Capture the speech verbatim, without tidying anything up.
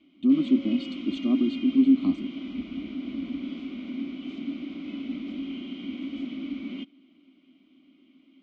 Donuts are best with strawberry sprinkles and coffee.